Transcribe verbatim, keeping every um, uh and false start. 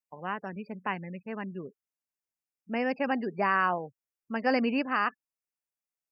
บอกว่าตอนที่ฉันไปมันไม่ใช่วันหยุดไม่ไม่ใช่วันหยุดยาวมันก็เลยมีที่พัก